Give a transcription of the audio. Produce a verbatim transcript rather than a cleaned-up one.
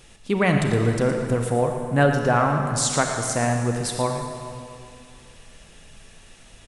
He ran to the litter, therefore, knelt down and struck the sand with his forehead.